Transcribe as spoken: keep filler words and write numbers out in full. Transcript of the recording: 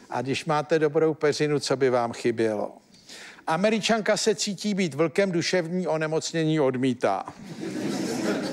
A když máte dobrou peřinu, co by vám chybělo? Američanka se cítí být vlkem, duševní onemocnění odmítá.